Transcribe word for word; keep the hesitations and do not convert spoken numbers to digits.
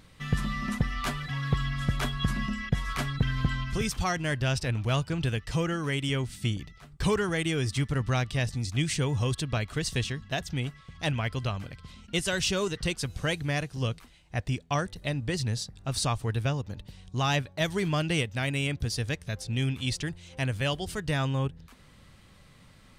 Please pardon our dust and welcome to the Coder Radio feed. Coder Radio is Jupiter Broadcasting's new show hosted by Chris Fisher, that's me, and Michael Dominic. It's our show that takes a pragmatic look at the art and business of software development. Live every Monday at nine a m Pacific, that's noon Eastern, and available for download